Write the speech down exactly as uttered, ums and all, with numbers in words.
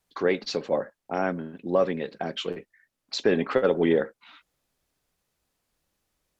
great so far. I'm loving it, actually. It's been an incredible year.